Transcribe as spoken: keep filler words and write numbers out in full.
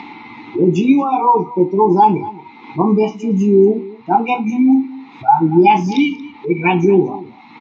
Le G U Arroz Petrosani, Bomberto G U, Tangar G U, Variasi e Gragiova.